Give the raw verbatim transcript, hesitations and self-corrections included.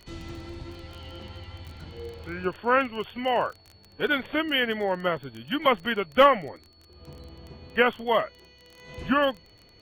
Your friends were smart. They didn't send me any more messages. You must be the dumb one. Guess what? You're